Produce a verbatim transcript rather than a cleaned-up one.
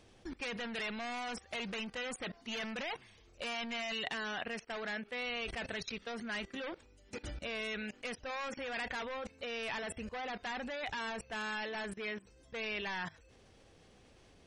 que tendremos el veinte de septiembre en el uh, restaurante Catrachitos Nightclub. Eh, esto se llevará a cabo eh, a las cinco de la tarde hasta las diez de la